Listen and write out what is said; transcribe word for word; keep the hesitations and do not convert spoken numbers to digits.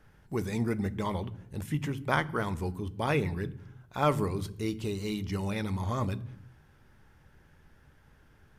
with Ingrid McDonald and features background vocals by Ingrid, Avrose, aka Joanna Muhammad,